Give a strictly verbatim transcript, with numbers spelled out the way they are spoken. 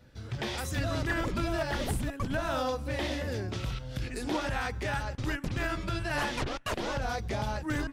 I said, remember that, I said, loving is what I got. Remember that, what I got. Remember